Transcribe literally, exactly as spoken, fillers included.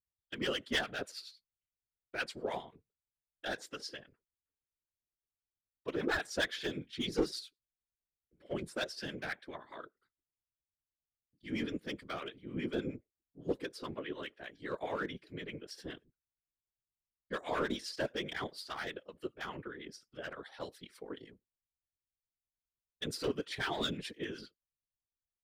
and be like, yeah, that's that's wrong. That's the sin. But in that section, Jesus points that sin back to our heart. You even think about it. You even look at somebody like that. You're already committing the sin. You're already stepping outside of the boundaries that are healthy for you. And so the challenge is